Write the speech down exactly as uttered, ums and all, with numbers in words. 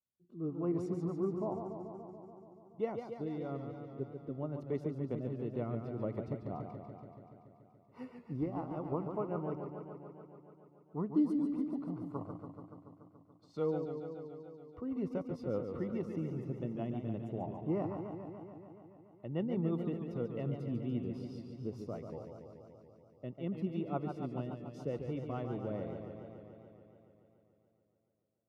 The latest season of RuPaul? Yes, yes the, the, um, the, the one that's basically been edited down to like a TikTok. Yeah, at one point I'm like, where'd these new people come from? So, previous episodes, previous seasons have been ninety minutes long. Yeah. And then they moved it to M T V this, this cycle. And M T V obviously went and said, hey, by the way,